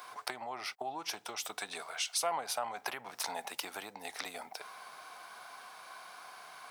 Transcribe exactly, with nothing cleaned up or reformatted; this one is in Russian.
ты можешь улучшить то, что ты делаешь. Самые-самые требовательные такие вредные клиенты.